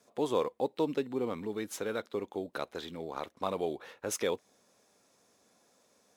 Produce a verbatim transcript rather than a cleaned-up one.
Pozor, o tom teď budeme mluvit s redaktorkou Kateřinou Hartmanovou. Hezké od...